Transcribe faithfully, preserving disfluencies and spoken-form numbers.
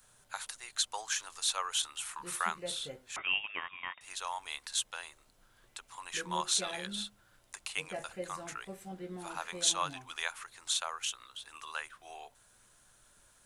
After the expulsion of the Saracens from France, his army into Spain to punish Marsilius, the king of that country, for having sided with the African Saracens in the late war.